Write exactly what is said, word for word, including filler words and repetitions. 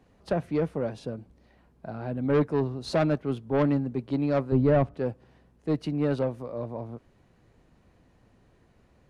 tough year for us. Um, I had a miracle son that was born in the beginning of the year after thirteen years of, of, of